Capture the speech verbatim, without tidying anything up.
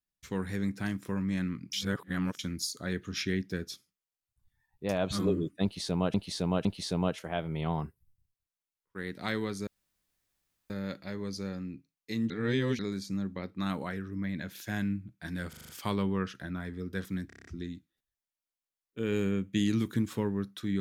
for having time for me and sharing emotions. I appreciate that. Yeah, absolutely. Um, Thank you so much. Thank you so much. Thank you so much for having me on. Great. I was a, uh, I was an enjoyable listener, but now I remain a fan and a follower, and I will definitely uh, be looking forward to your